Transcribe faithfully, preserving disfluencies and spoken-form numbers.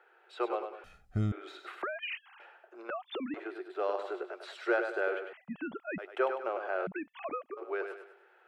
Someone who's not who's exhausted and stressed out. I don't know how with